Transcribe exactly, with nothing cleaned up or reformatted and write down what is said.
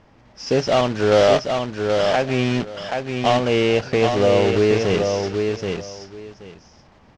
Six hundred having having only his visits.